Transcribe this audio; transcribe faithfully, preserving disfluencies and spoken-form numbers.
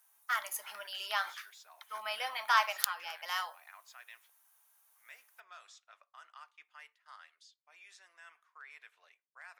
อ่านหนังสือพิมพ์วันนี้หรือยังรู้ไหมเรื่องนั้นกลายเป็นข่าวใหญ่ไปแล้ว Make the most of unoccupied times by using them creatively rather